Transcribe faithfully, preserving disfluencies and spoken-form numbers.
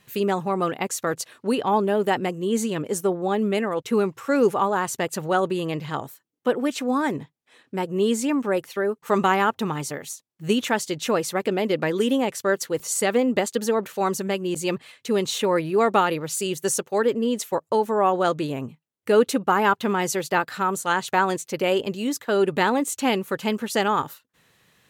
Female hormone experts, we all know that magnesium is the one mineral to improve all aspects of well-being and health. But which one? Magnesium Breakthrough from Bioptimizers, the trusted choice recommended by leading experts with seven best-absorbed forms of magnesium to ensure your body receives the support it needs for overall well-being. Go to bioptimizers dot com slash balance today and use code balance ten for ten percent off.